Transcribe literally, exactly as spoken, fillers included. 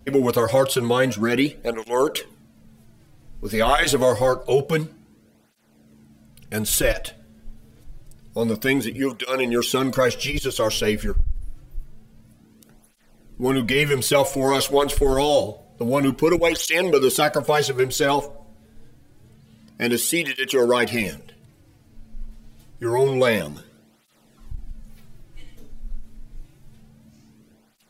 Able with our hearts and minds ready and alert, with the eyes of our heart open and set on the things that you've done in your Son, Christ Jesus, our Savior. The one who gave himself for us once for all, the one who put away sin by the sacrifice of himself and is seated at your right hand, your own Lamb.